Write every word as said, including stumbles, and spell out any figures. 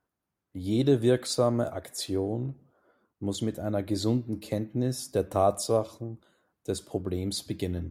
Jede wirksame Aktion muss mit einer gesunden Kenntnis der Tatsachen des Problems beginnen.